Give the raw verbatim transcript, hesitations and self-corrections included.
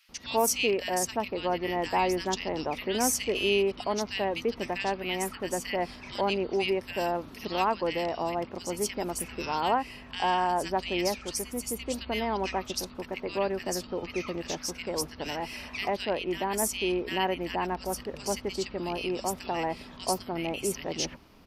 Školci svake godine daju značajan doprinos i ono što je bitno da kažemo jeste da se oni uvijek prilagode ovaj, propozicijama festivala, a, zato i jesu učesnici, s tim što nemamo takmičarsku kategoriju kada su u pitanju predškolske ustanove. Eto i danas i narednih dana posjetit ćemo i ostale osnovne i srednje škole.